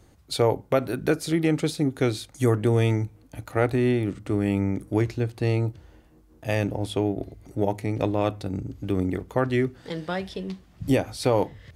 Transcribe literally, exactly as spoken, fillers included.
So, but that's really interesting because you're doing karate, you're doing weightlifting, and also walking a lot and doing your cardio. And biking. Yeah, so